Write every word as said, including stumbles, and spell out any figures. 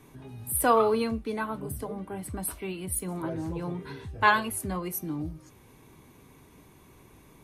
So, yung pinaka gusto kong Christmas tree is yung ano, yung parang snowy snow.